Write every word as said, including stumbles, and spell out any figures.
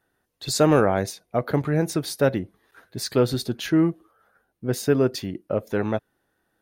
To summarize, our comprehensive study discloses the true versatility of their methods.